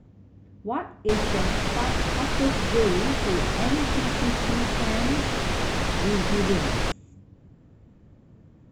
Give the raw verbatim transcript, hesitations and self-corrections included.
What is the fastest way to N P C C Camp Resilience?